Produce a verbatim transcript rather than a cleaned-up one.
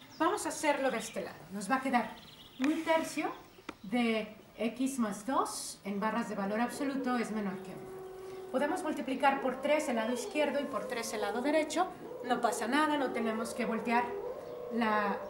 Vamos a hacerlo de este lado. Nos va a quedar un tercio de x más dos en barras de valor absoluto es menor que uno. Podemos multiplicar por tres el lado izquierdo y por tres el lado derecho. No pasa nada, no tenemos que voltear la